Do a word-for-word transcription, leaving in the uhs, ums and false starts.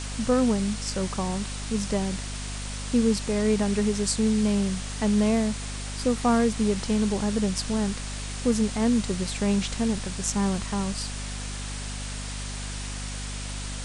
Berwin, so-called, was dead. He was buried under his assumed name, and there, so far as the obtainable evidence went, was an end to the strange tenant of the silent house.